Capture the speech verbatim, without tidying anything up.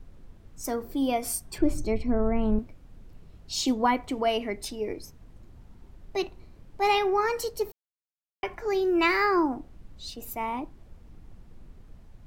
Sophia twisted her ring. She wiped away her tears. But, but I wanted to sparkly now, she said.